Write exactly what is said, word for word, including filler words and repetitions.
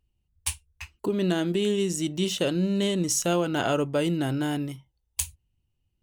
kumi na mbili zidisha nne ni sawa na arobaini na nane.